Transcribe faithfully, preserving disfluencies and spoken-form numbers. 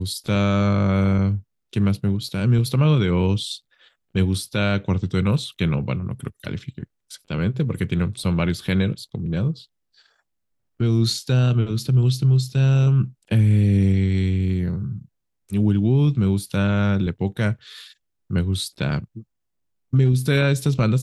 gusta. ¿Qué más me gusta? Me gusta Mago de Oz. Me gusta Cuarteto de Nos, que no, bueno, no creo que califique exactamente porque tiene, son varios géneros combinados. Me gusta, me gusta, me gusta, me gusta. Eh, Will Wood, me gusta Lepoca, me gusta. Me gusta estas bandas